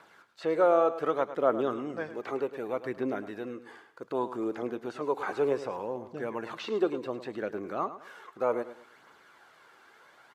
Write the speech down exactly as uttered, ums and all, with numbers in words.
제가 들어갔더라면 네. 뭐 당대표가 되든 안 되든 또 그 당대표 선거 과정에서 네. 그야말로 혁신적인 정책이라든가 그다음에